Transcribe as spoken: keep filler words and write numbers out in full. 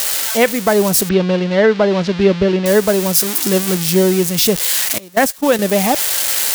Everybody wants to be a millionaire. Everybody wants to be a billionaire. Everybody wants to live luxurious and shit. Hey, that's cool. And if it happens,